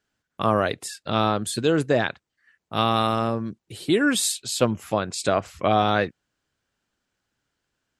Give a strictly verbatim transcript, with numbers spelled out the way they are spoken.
All right. Um, so there's that. Um, here's some fun stuff. Uh,